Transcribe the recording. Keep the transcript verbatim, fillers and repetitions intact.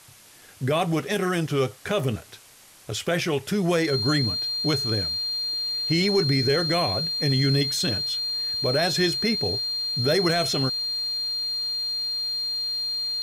God would enter into a covenant, a special two-way agreement with them. He would be their God in a unique sense, but as his people, they would have some